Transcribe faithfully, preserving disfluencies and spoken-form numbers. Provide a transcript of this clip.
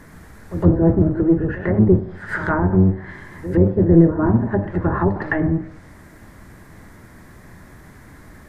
Und sollten uns sowieso ständig fragen, welche Relevanz hat überhaupt ein